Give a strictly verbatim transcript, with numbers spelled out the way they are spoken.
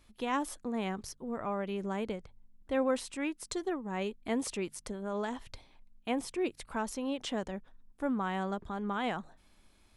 Gas lamps were already lighted. There were streets to the right and streets to the left, and streets crossing each other for mile upon mile.